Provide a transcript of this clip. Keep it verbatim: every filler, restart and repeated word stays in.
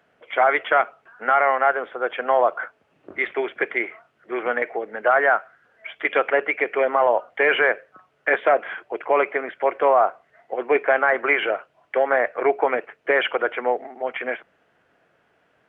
Čavića. Naravno, nadam se da će Novak isto uspeti da uzme neku od medalja. Što se tiče atletike, to je malo teže. E sad, od kolektivnih sportova, odbojka je najbliža tome, rukomet, teško da ćemo moći nešto.